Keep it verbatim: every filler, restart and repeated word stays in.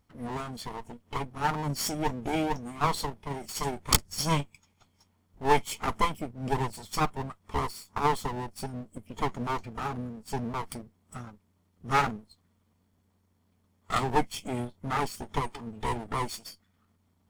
aluminum, so they pay vitamin C and D, and they also pay, say, pay zinc, which I think you can get as a supplement, plus also it's in, if you take a multivitamin, it's in multivitamins, uh, which is nice to take on a daily basis.